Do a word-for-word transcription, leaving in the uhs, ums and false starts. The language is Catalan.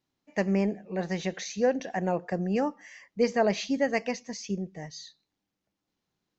directament les dejeccions en el camió des de l'eixida d'aquestes cintes.